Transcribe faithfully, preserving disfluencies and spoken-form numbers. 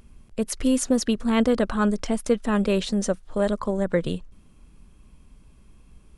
Its peace must be planted upon the tested foundations of political liberty.